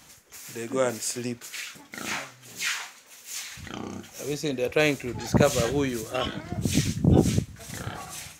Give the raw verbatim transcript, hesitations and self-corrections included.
they go and sleep. Have you seen? They're trying to discover who you are.